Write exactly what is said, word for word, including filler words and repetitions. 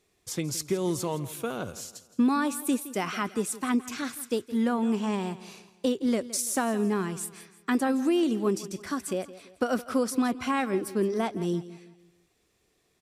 skills on first. My sister had this fantastic long hair. It looked so nice, and I really wanted to cut it, but of course my parents wouldn't let me.